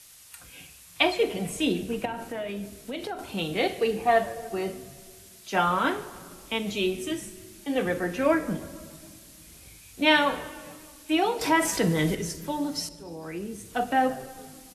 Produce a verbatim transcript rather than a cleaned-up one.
As you can see, we got the window painted. We have with John and Jesus in the River Jordan. Now, the Old Testament is full of stories about